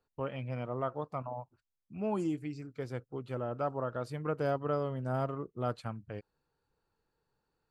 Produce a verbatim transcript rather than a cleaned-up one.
Pues en general la costa no, muy difícil que se escuche, la verdad, por acá siempre te va a predominar la champeta.